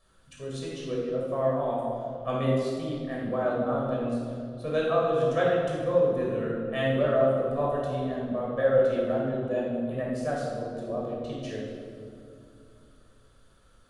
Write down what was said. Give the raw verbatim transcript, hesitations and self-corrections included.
which were situated afar off, amid steep and wild mountains, so that others dreaded to go thither, and whereof the poverty and barbarity rendered them inaccessible to other teachers.